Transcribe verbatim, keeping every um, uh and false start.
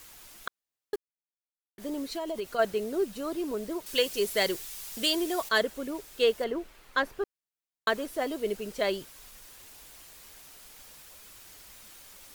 ఐదు నిమిషాల రికార్డింగ్ను జ్యూరీ ముందు ప్లే చేశారు. దీనిలో అరుపులు, కేకలు, అస్పష్టమైన ఆదేశాలు వినిపించాయి.